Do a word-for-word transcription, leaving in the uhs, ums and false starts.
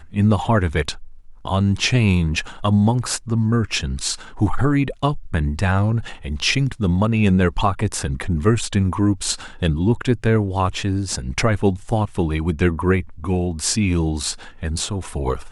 in the heart of it, on 'change amongst the merchants, who hurried up and down and chinked the money in their pockets and conversed in groups and looked at their watches and trifled thoughtfully with their great gold seals and so forth.